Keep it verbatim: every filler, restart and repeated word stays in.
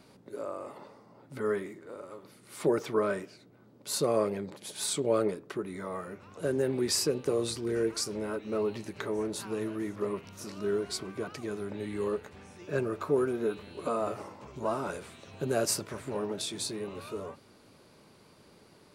uh, very uh, forthright song and swung it pretty hard. And then we sent those lyrics and that melody to Cohen's. They rewrote the lyrics. We got together in New York and recorded it uh, live. And that's the performance you see in the film.